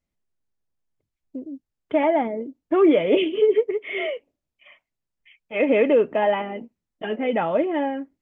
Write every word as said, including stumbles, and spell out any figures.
Khá là thú vị. hiểu hiểu được à, là sự thay đổi ha.